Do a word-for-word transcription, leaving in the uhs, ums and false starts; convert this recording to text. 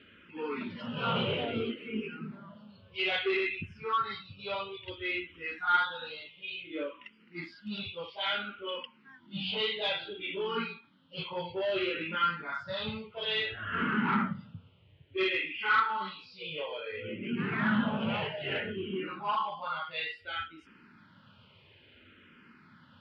E la benedizione di Dio Onnipotente, Padre, Figlio e Spirito Santo, discenda su di voi e con voi rimanga sempre. Benediciamo il Signore. Benediciamo, grazie a Dio. Buona festa.